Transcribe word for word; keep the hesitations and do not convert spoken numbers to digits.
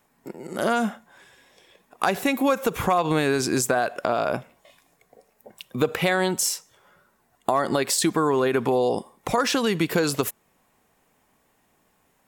Uh, I think what the problem is is that uh, the parents aren't like super relatable, partially because the